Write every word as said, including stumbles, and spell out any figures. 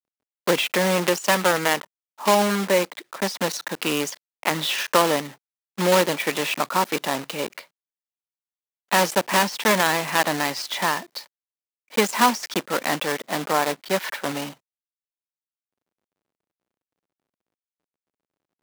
which during December meant home-baked Christmas cookies and Stollen, more than traditional coffee time cake. As the pastor and I had a nice chat, his housekeeper entered and brought a gift for me.